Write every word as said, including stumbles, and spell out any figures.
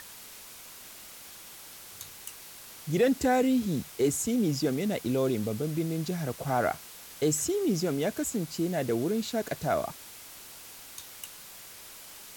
Gidan tarihi A C Museum yana Ilorin, babban birnin jihar Kwara. A C Museum ya kasance yana da wurin shaƙatawa